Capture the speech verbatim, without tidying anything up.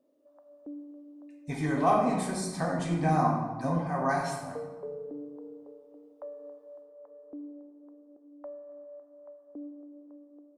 If your love interest turns you down, don't harass them.